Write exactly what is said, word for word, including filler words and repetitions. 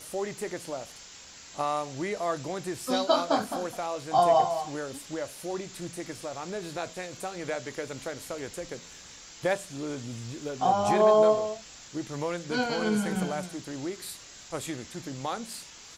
forty tickets left. Um, we are going to sell out at four thousand tickets. We're, we have forty-two tickets left. I'm just not telling you that because I'm trying to sell you a ticket. That's a le le legitimate oh. number. We promoted, been promoting this thing for the last two, three weeks. Oh, excuse me, two, three months.